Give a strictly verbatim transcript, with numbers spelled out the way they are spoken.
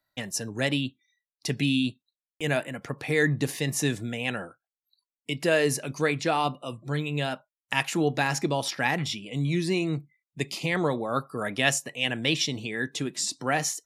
and ready to be in a in a prepared defensive manner. It does a great job of bringing up actual basketball strategy and using the camera work, or I guess the animation here, to express